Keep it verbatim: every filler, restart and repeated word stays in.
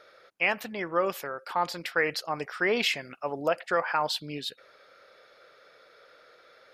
Anthony Rother concentrates on the creation of electro house music.